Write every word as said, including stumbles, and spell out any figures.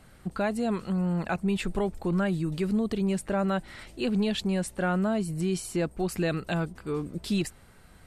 В МКАДе отмечу пробку на юге, внутренняя сторона и внешняя сторона. Здесь после Киевской